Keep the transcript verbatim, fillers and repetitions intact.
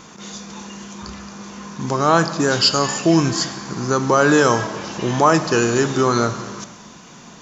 братья шахунц заболел у матери ребенок